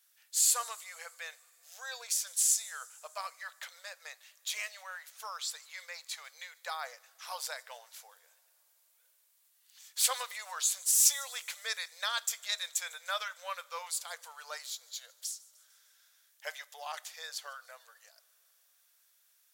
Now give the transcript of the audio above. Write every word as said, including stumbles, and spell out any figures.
Some of you have been really sincere about your commitment January first that you made to a new diet. How's that going for you? Some of you were sincerely committed not to get into another one of those type of relationships. Have you blocked his, her number yet?